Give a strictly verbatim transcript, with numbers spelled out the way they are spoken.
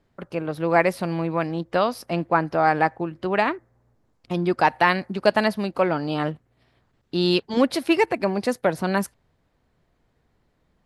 porque los lugares son muy bonitos. En cuanto a la cultura, en Yucatán, Yucatán es muy colonial. Y mucho, fíjate que muchas personas